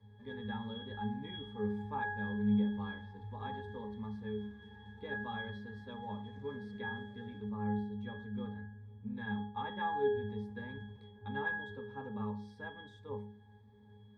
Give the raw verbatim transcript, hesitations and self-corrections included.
going to download it. I knew for a fact that I was going to get viruses, but I just thought to myself, get viruses, so what? Just run scan, delete the viruses, jobs are good. And no, I downloaded this thing, and I must have had about seven stuff